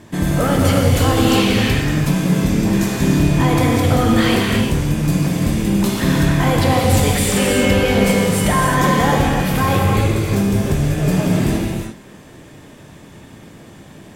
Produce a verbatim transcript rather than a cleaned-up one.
Went to the party. I danced all night. I drank six beers and started up a fight.